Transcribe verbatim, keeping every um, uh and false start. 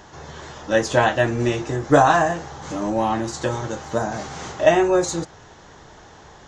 Let's try to make it right. Don't wanna start a fight. And we're so